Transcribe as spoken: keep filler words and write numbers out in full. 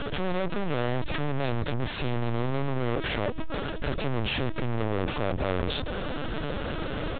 Turn overall to remain can be seen in a lunar workshop, cutting and shaping the Wi-Fi bars.